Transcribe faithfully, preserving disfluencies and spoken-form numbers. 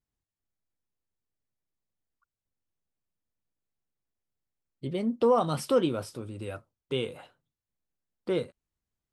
イベントは、まあ、ストーリーはストーリーでやって、で、